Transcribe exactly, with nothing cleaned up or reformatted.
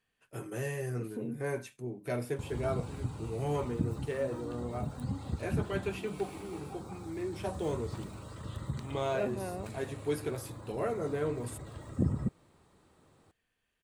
a man, Sim. né? Tipo, o cara sempre chegava, um homem, não quer, blá, blá, blá. Essa parte eu achei um pouco, um pouco meio chatona, assim. Mas Aham. aí depois que ela se torna, né, uma